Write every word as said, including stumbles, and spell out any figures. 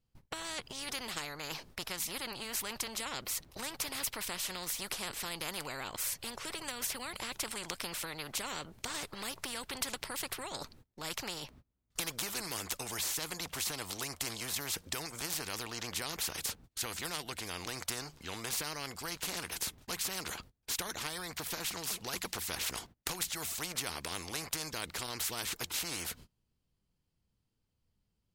But you didn't hire me because you didn't use LinkedIn Jobs. LinkedIn has professionals you can't find anywhere else, including those who aren't actively looking for a new job, but might be open to the perfect role, like me. In a given month, over seventy percent of LinkedIn users don't visit other leading job sites. So if you're not looking on LinkedIn, you'll miss out on great candidates, like Sandra. Start hiring professionals like a professional. Post your free job on linkedin dot com slash achieve